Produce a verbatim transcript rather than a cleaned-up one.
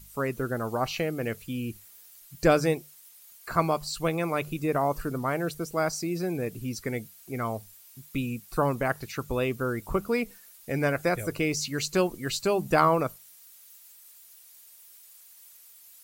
afraid they're going to rush him. And if he doesn't come up swinging like he did all through the minors this last season, that he's going to, you know, be thrown back to triple A very quickly. And then if that's yep. the case, you're still, you're still down a